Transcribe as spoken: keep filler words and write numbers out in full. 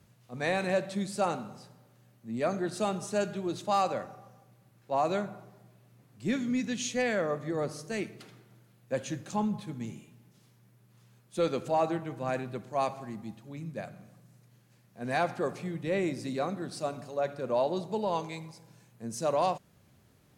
A man had two sons. The younger son said to his father, "Father, give me the share of your estate that should come to me." So the father divided the property between them. And after a few days, the younger son collected all his belongings and set off